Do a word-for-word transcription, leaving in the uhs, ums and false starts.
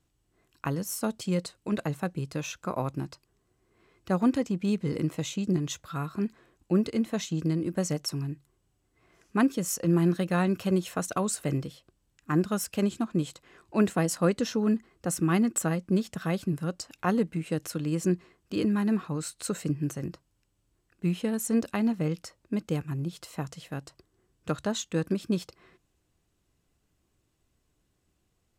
Alles sortiert und alphabetisch geordnet. Darunter die Bibel in verschiedenen Sprachen und in verschiedenen Übersetzungen. Manches in meinen Regalen kenne ich fast auswendig, anderes kenne ich noch nicht und weiß heute schon, dass meine Zeit nicht reichen wird, alle Bücher zu lesen, die in meinem Haus zu finden sind. Bücher sind eine Welt, mit der man nicht fertig wird. Doch das stört mich nicht,